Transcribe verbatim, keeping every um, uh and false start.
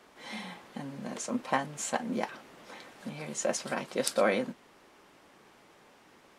and uh, some pens, and yeah. And here it says write your story.